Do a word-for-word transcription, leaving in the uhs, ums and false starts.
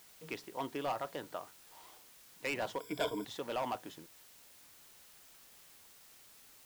Oikeasti on tilaa rakentaa. Itä-Suomi tietysti on vielä oma kysymys.